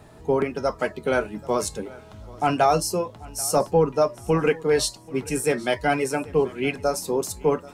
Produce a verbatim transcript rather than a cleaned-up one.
code into the particular repository, and also support the pull request, which is a mechanism to read the source code